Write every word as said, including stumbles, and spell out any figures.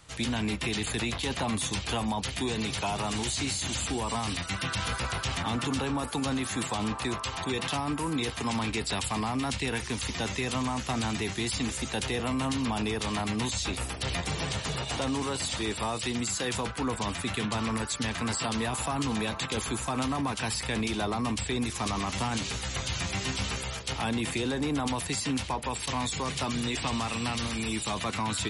Pina ni teleferiky tamin'ny zotra mampitohy ny gara nosy sy soarano. Antony ray mahatonga ny fiovan'ny toetrandro ny entona mangeja hafanana teraky ny fitaterana tany andehibe sy ny fitaterana manerana ny nosy. Tanora sy vehivavy misy saifapolo avy amin'ny fikambanana tsy miankina samihafa no miatrika fiofanana mahakasika ny lalàna mifehy fananantany. Any ivelany namafisy ny Papa François tamin'ny famarinana ny vavakanso